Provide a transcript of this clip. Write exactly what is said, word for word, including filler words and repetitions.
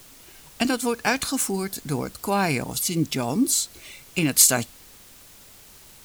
En dat wordt uitgevoerd door het Choir of Saint John's in het stadje